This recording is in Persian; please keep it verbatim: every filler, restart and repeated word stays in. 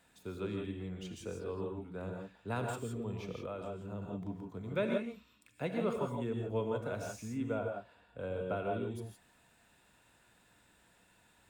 سزای یک ششصد هزار رو بودن لمس کنیم و انشالله از اون هم عبور بکنیم. ولی اگه بخوام یه مقاومت اصلی و برای